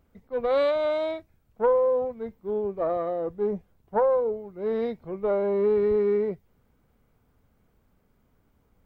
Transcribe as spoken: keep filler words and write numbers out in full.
Nicolay, pro Nicolay, pro Nicolay.